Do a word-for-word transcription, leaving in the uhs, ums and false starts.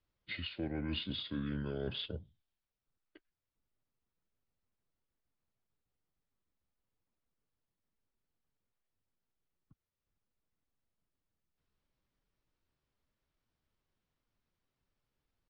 Bir şey sorabilirsin istediğin ne varsa.